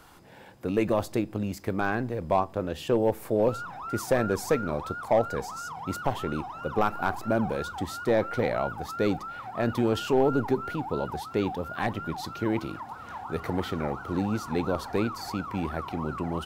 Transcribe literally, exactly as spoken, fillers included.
The Lagos State Police Command embarked on a show of force to send a signal to cultists, especially the Black Axe members, to steer clear of the state and to assure the good people of the state of adequate security. The Commissioner of Police, Lagos State, C P Hakeem Odumosu,